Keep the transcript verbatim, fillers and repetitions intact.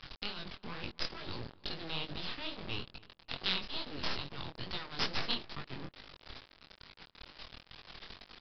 and right through to the man behind me and gave him the signal that there was a seat for him.